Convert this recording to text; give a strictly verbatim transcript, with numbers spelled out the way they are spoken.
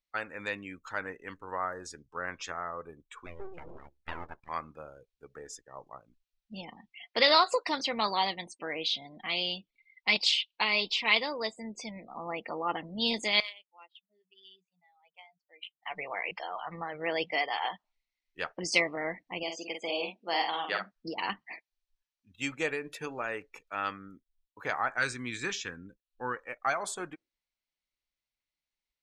and then you kind of improvise and branch out and tweak on the the basic outline. Yeah, but it also comes from a lot of inspiration. I I tr I try to listen to like a lot of music, watch movies. You know, I get inspiration everywhere I go. I'm a really good uh yeah observer, I guess you could say. But um, yeah, yeah. Do you get into like um okay, I, as a musician, or I also do